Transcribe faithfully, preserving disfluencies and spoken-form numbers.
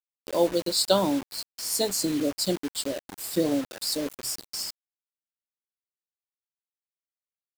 over the stones, sensing your temperature and feeling their surfaces.